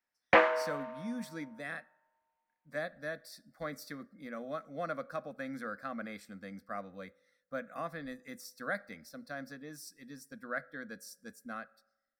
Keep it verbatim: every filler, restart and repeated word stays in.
So usually that that that points to, you know, one, one of a couple things or a combination of things probably, but often it, it's directing. Sometimes it is it is the director that's that's not